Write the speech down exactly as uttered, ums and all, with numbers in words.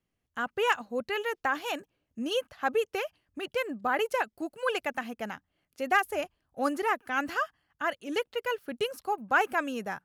ᱟᱯᱮᱭᱟᱜ ᱦᱳᱴᱮᱞ ᱨᱮ ᱛᱟᱦᱮᱱ ᱱᱤᱛ ᱦᱟᱹᱵᱤᱡᱛᱮ ᱢᱤᱫᱴᱟᱝ ᱵᱟᱹᱲᱤᱡᱟᱜ ᱠᱩᱠᱢᱩ ᱞᱮᱠᱟ ᱛᱟᱦᱮᱸ ᱠᱟᱱᱟ ᱪᱮᱫᱟᱜ ᱥᱮ ᱚᱸᱡᱽᱨᱟ ᱠᱟᱸᱫᱦᱟ ᱟᱨ ᱤᱞᱮᱠᱴᱨᱤᱠᱮᱞ ᱯᱷᱤᱴᱤᱝᱥ ᱠᱚ ᱵᱟᱭ ᱠᱟᱹᱢᱤ ᱮᱫᱟ ᱾